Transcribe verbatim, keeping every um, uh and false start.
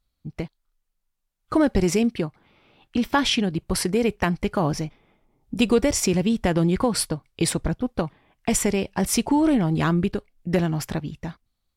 Come per esempio il fascino di possedere tante cose, di godersi la vita ad ogni costo e soprattutto essere al sicuro in ogni ambito della nostra vita.